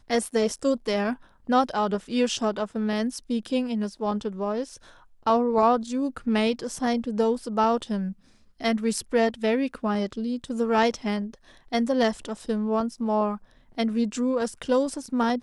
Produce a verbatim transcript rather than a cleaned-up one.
As they stood there, not out of earshot of a man speaking in his wonted voice, our raw Duke made a sign to those about him, and we spread very quietly to the right hand and the left of him once more, and we drew as close as might